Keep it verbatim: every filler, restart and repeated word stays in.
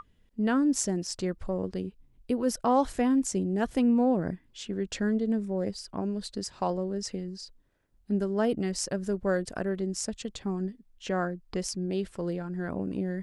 "Nonsense, dear Poldie. It was all fancy, nothing more," she returned in a voice almost as hollow as his, and the lightness of the words uttered in such a tone jarred dismayfully on her own ear.